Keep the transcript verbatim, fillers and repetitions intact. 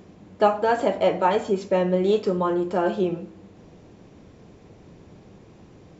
doctors have advised his family to monitor him